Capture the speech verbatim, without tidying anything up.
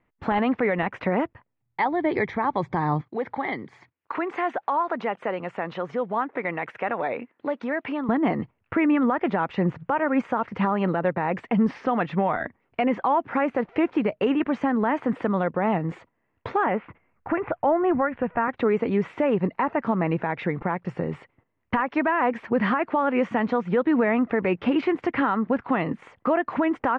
Planning for your next trip? Elevate your travel style with Quince. Quince has all the jet-setting essentials you'll want for your next getaway, like European linen, premium luggage options, buttery soft Italian leather bags, and so much more. And is all priced at fifty to eighty percent less than similar brands. Plus, Quince only works with factories that use safe and ethical manufacturing practices. Pack your bags with high-quality essentials you'll be wearing for vacations to come with Quince. Go to quince dot